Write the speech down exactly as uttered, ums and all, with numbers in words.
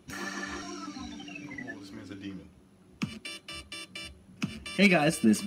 Oh, this man's a demon. Hey guys, this